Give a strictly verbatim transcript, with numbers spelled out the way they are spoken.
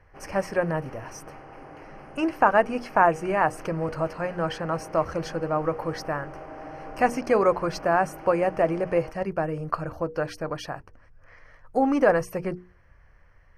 کسی را ندیده است. این فقط یک فرضیه است که معتادهای ناشناس داخل شده و او را کشتند. کسی که او را کشته است باید دلیل بهتری برای این کار خود داشته باشد. او می‌دانسته که